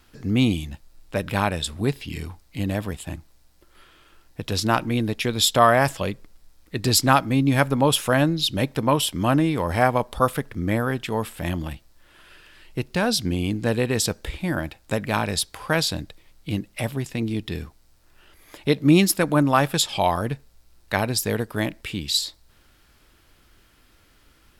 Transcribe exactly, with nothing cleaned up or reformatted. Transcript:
It mean that God is with you in everything. It does not mean that you're the star athlete. It does not mean you have the most friends, make the most money, or have a perfect marriage or family. It does mean that it is apparent that God is present in everything you do. It means that when life is hard, God is there to grant peace.